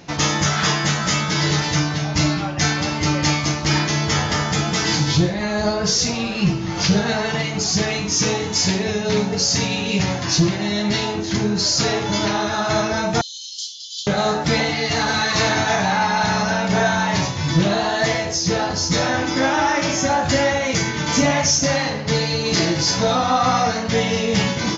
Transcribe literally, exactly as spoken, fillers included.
Jealousy, turning saints into the sea, swimming through sick lullaby. Broken iron alibis, but it's just a brighter day. Destiny is calling me.